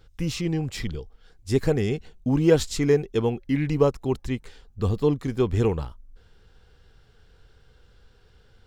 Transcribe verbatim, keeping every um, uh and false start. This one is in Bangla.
তিসিনুম ছিল, যেখানে উরিয়াস ছিলেন এবং ইল্ডিবাদ কর্তৃক দখলকৃত ভেরোনা